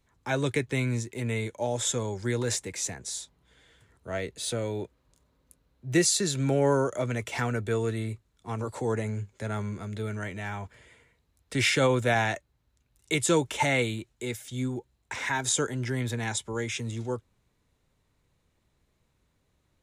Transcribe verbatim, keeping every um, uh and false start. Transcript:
I look at things in a also realistic sense, right? So this is more of an accountability on recording that I'm I'm doing right now to show that it's okay if you have certain dreams and aspirations, you work